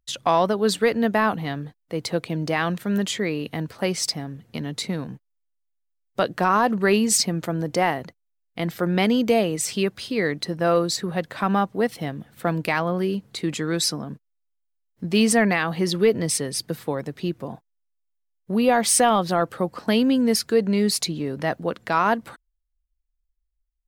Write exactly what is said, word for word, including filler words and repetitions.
all that was written about him, they took him down from the tree and placed him in a tomb. But God raised him from the dead, and for many days he appeared to those who had come up with him from Galilee to Jerusalem. These are now his witnesses before the people. We ourselves are proclaiming this good news to you, that what God